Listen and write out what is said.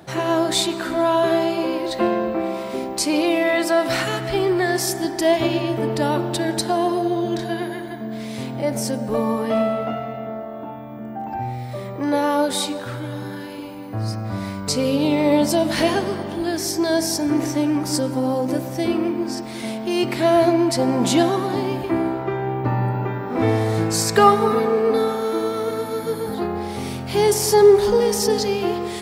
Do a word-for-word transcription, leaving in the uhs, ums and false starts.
How she cried tears of happiness the day the doctor told her it's a boy. Now she cries tears of helplessness and thinks of all the things he can't enjoy. Scorn not his simplicity,